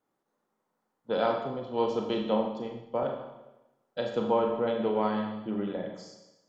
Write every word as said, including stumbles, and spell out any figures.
The alchemist was a bit daunting, but as the boy drank the wine, he relaxed.